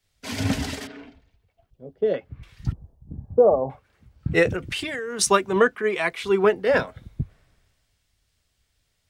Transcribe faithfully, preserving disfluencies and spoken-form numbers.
Okay, so it appears like the mercury actually went down.